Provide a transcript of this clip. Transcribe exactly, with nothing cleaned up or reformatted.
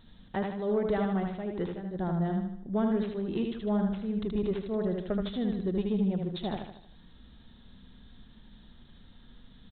As lower down my sight descended on them, wondrously each one seemed to be distorted from chin to the beginning of the chest.